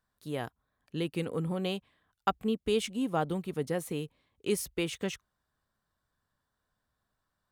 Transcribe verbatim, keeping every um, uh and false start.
کیا لیکن انہوں نے اپنی پیشگی وعدوں کی وجہ سے اس پیشکش